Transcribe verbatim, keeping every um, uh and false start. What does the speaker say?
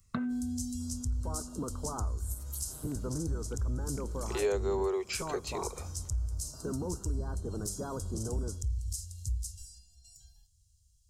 Я говорю Чикатило. They're mostly active in a galaxy known as